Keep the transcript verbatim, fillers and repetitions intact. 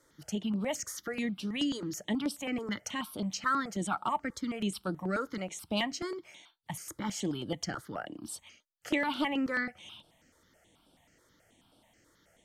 taking risks for your dreams, understanding that tests and challenges are opportunities for growth and expansion, especially the tough ones. Kira Henninger